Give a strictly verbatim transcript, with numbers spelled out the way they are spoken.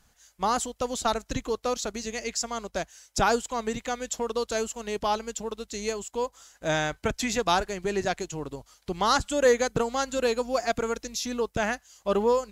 मास होता है वो सार्वत्रिक होता है और सभी जगह एक समान होता है, चाहे उसको अमेरिका में छोड़ दो, चाहे उसको नेपाल में छोड़ दो, चाहिए उसको पृथ्वी से बाहर कहीं पे ले जाके छोड़ दो। तो मास जो रहेगा, द्रव्यमान जो रहेगा वो अपरिवर्तनशील होता है और वो